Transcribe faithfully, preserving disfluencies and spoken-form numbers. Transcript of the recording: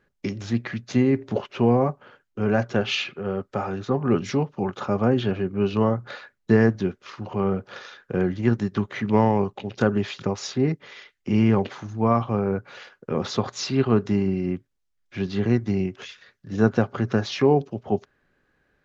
exécuter pour toi euh, la tâche. Euh, par exemple, l'autre jour, pour le travail, j'avais besoin d'aide pour euh, euh, lire des documents euh, comptables et financiers et en pouvoir euh, euh, sortir des, je dirais, des, des interprétations pour